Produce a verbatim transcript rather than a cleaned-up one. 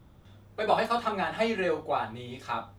ไปบอกให้เขาทำงานให้เร็วกว่านี้ครับ